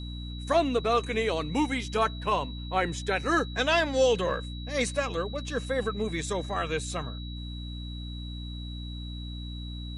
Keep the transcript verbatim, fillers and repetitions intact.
From the balcony on movies dot com, I'm Statler. And I'm Waldorf. Hey, Statler, what's your favorite movie so far this summer?